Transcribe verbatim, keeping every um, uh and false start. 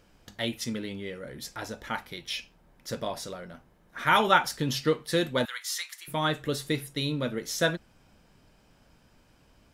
eighty million euros as a package to Barcelona. How that's constructed, whether it's sixty-five plus fifteen, whether it's seventy,